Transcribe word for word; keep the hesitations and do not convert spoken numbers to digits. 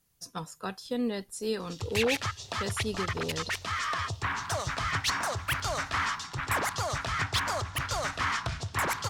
Das Maskottchen der C und O, Jessie, gewählt.